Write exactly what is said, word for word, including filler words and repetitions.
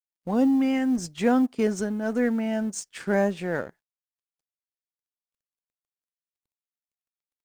One man's junk is another man's treasure.